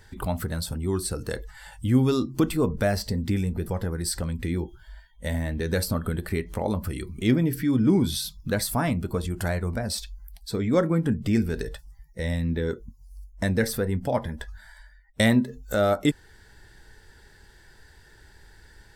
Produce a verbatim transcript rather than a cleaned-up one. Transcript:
confidence on yourself that you will put your best in dealing with whatever is coming to you. And that's not going to create problem for you. Even if you lose, that's fine because you tried your best. So you are going to deal with it. And uh, and that's very important. And uh, if